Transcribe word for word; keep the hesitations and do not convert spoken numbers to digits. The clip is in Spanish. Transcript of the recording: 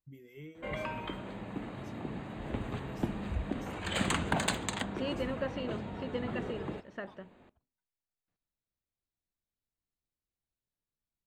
videos. Sí, tiene un casino, sí, tiene casino, exacto.